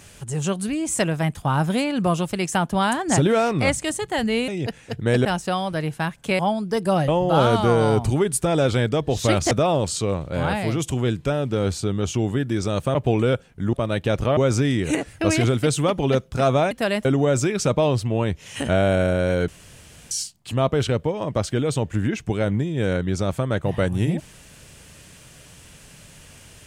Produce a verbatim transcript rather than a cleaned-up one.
Aujourd'hui, c'est le vingt-trois avril. Bonjour Félix-Antoine. Salut Anne. Est-ce que cette année, mais le... attention d'aller faire quelle ronde de golf? Non, bon. euh, de trouver du temps à l'agenda pour faire ça. J'adore ça. Il ouais. euh, faut juste trouver le temps de se, me sauver des enfants pour le loup pendant quatre heures. Loisir. Parce oui. que je le fais souvent pour le travail. Le loisir, ça passe moins. Euh, ce qui m'empêcherait pas, parce que là, ils sont plus vieux, je pourrais amener euh, mes enfants m'accompagner. Ouais.